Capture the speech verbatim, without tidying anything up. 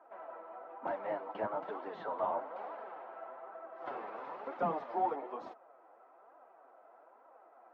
My men cannot do this alone. The town's crawling with us.